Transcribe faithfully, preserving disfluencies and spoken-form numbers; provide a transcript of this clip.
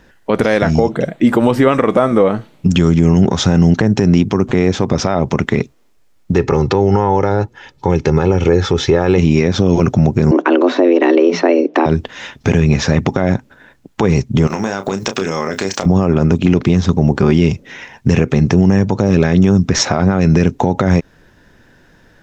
otra de la Y coca. Y cómo se iban rotando, ¿ah? yo, yo, nu- o sea, nunca entendí por qué eso pasaba, porque de pronto uno ahora con el tema de las redes sociales y eso, bueno, como que algo se viraliza y tal, pero en esa época, pues yo no me daba cuenta, pero ahora que estamos hablando aquí lo pienso, como que, oye, de repente en una época del año empezaban a vender cocas